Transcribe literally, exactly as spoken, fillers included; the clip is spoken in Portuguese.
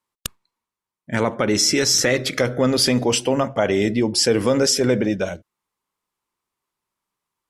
Ela parecia cética quando se encostou na parede, observando as celebridades.